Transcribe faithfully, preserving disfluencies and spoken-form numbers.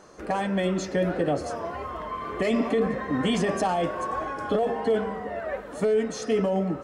Kein Mensch könnte das denken, in dieser Zeit trocken, Föhnstimmung.